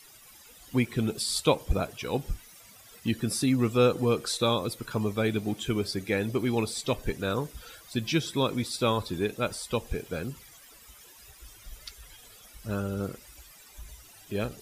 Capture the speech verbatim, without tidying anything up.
we can stop that job. You can see revert work start has become available to us again, but we want to stop it now. So just like we started it, let's stop it then. Uh, yeah,